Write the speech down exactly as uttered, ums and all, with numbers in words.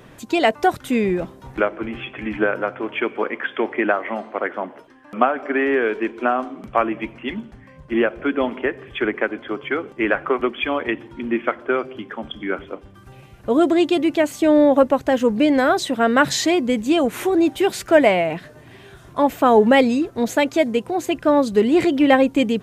Pratiquer la torture. La police utilise la, la torture pour extorquer l'argent, par exemple. Malgré euh, des plaintes par les victimes, il y a peu d'enquêtes sur les cas de torture et la corruption est un des facteurs qui contribuent à ça. Rubrique éducation, reportage au Bénin sur un marché dédié aux fournitures scolaires. Enfin, au Mali, on s'inquiète des conséquences de l'irrégularité des